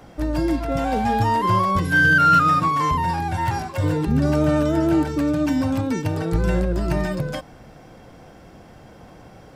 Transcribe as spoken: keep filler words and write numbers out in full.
kaya raya dengan